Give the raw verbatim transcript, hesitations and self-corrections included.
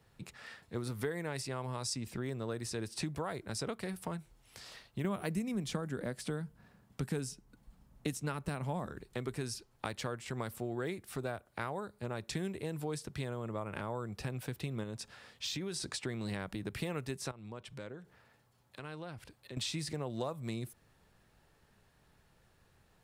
It was a very nice Yamaha C three, and the lady said, it's too bright. I said, okay, fine. You know what? I didn't even charge her extra because it's not that hard. And because I charged her my full rate for that hour, and I tuned and voiced the piano in about an hour and ten, fifteen minutes. She was extremely happy. The piano did sound much better, and I left. And she's going to love me